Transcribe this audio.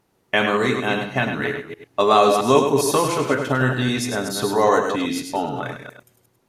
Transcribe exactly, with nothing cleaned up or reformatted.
Emory and Henry allows local social fraternities and sororities only.